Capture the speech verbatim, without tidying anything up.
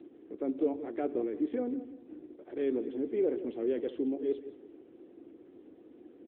Por tanto, acato la decisión, haré lo que se me pida, la responsabilidad que asumo es